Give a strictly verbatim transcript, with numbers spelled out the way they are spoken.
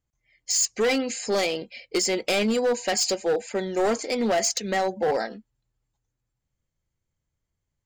Spring Fling is an annual festival for North and West Melbourne.